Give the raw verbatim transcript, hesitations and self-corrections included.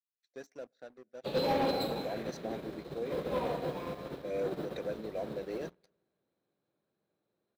تسلا بتخلي الدفع بعملة اسمها دوبي كوين، وبتتبني العملة ديت.